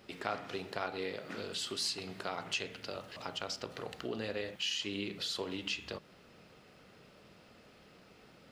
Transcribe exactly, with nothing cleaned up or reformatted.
prin care susțin că acceptă această propunere și solicită